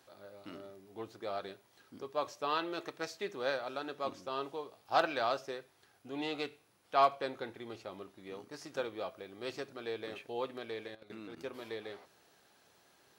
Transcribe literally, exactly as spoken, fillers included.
गुजरते आ रहे हैं। तो पाकिस्तान में कैपेसिटी तो है, अल्लाह ने पाकिस्तान को हर लिहाज से दुनिया के टॉप टेन कंट्री में शामिल किया हो, किसी तरह भी आप ले लें, मैशत में ले लें, फौज में ले लें, एग्रीकल्चर में ले लें,